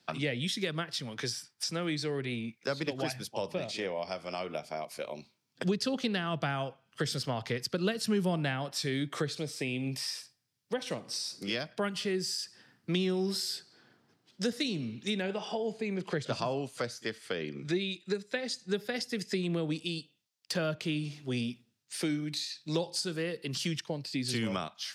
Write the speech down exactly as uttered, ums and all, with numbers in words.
Um, yeah, you should get a matching one because Snowy's already... There'll be the Christmas pod next year. I'll have an Olaf outfit on. We're talking now about Christmas markets, but let's move on now to Christmas-themed restaurants. Yeah. Brunches, meals, the theme, you know, the whole theme of Christmas. The whole festive theme. The the fest the festive theme where we eat turkey, we eat food, lots of it in huge quantities as well. Too much.